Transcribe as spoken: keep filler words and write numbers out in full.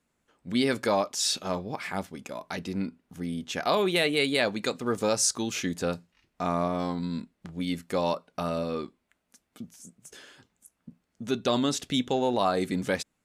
We have got... Uh, what have we got? I didn't recheck. Oh, yeah, yeah, yeah. We got the reverse school shooter. Um, we've got... Uh, the dumbest people alive invest...